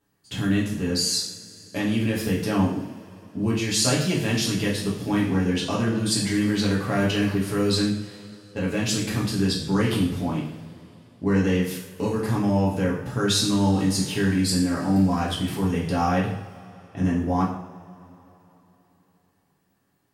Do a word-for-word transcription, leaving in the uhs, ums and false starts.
turn into this, and even if they don't, would your psyche eventually get to the point where there's other lucid dreamers that are cryogenically frozen that eventually come to this breaking point where they've overcome all of their personal insecurities in their own lives before they died, and then want